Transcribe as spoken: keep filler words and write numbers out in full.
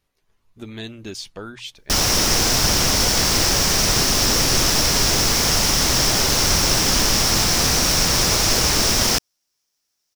The men dispersed and